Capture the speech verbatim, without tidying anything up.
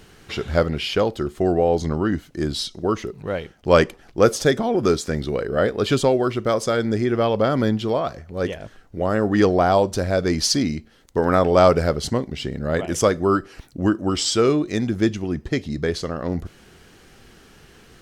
Having a shelter, four walls and a roof is worship. Right. Like, let's take all of those things away, right? Let's just all worship outside in the heat of Alabama in July. Like, yeah. Why are we allowed to have A C, but we're not allowed to have a smoke machine, right? right. It's like we're, we're we're so individually picky based on our own